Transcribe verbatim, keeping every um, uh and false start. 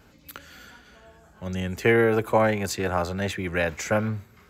On the interior of the car, you can see it has a nice wee red trim